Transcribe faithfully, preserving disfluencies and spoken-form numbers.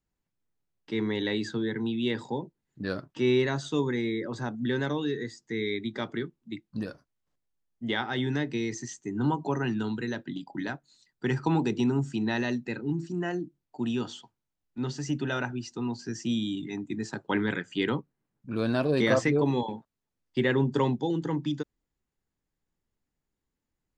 que me la hizo ver mi viejo, Ya, que era sobre, o sea, Leonardo este, DiCaprio, Di- ya. ya, hay una que es, este, no me acuerdo el nombre de la película, pero es como que tiene un final alter, un final curioso. No sé si tú la habrás visto, no sé si entiendes a cuál me refiero, Leonardo que hace DiCaprio. como girar un trompo, un trompito